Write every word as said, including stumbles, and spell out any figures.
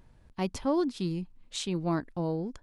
I told ye she weren't old.